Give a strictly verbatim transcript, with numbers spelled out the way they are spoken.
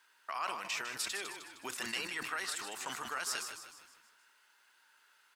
Auto insurance too, with the Name Your Price tool from Progressive.